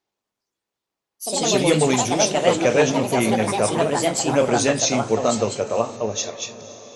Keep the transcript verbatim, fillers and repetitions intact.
Seria molt injust perquè res no feia inevitable una presència important del català a la xarxa.